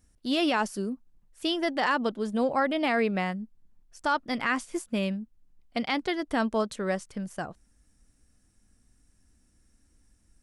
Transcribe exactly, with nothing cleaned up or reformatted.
Ieyasu, seeing that the abbot was no ordinary man, stopped and asked his name, and entered the temple to rest himself.